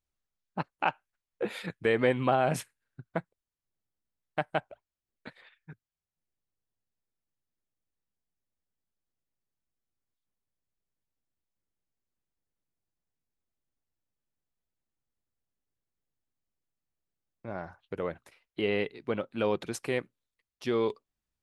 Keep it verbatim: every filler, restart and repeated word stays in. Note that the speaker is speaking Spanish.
Deme más. Ah, pero bueno. Eh, bueno, lo otro es que yo